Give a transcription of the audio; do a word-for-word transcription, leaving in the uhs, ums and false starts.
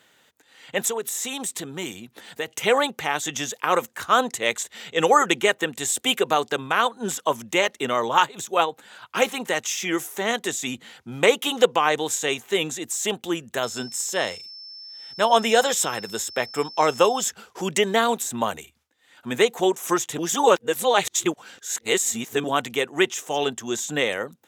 And so it seems to me that tearing passages out of context in order to get them to speak about the mountains of debt in our lives, well, I think that's sheer fantasy, making the Bible say things it simply doesn't say. Now, on the other side of the spectrum are those who denounce money. I mean, they quote First Timothy, the want to get rich fall into a snare.